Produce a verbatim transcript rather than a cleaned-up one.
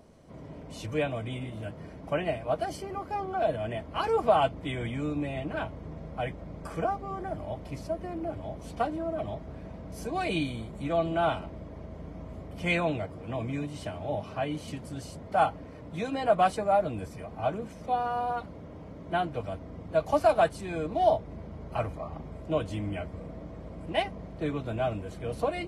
渋谷のリリージョン、これね、私の考えではね、アルファっていう有名な、あれ、クラブなの？喫茶店なの？スタジオなの？すごいいろんな軽音楽のミュージシャンを輩出した有名な場所があるんですよ。アルファなんとか、だから小坂忠もアルファの人脈ね、ということになるんですけど、それ